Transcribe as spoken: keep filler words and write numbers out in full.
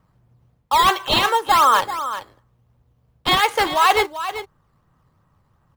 on Amazon. And I said, why did, why did,